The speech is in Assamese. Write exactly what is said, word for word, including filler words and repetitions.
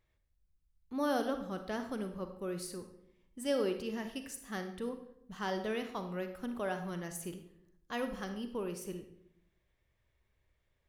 মই অলপ হতাশ অনুভৱ কৰিছো যে ঐতিহাসিক স্থানটো ভালদৰে সংৰক্ষণ কৰা হোৱা নাছিল আৰু ভাঙি পৰিছিল।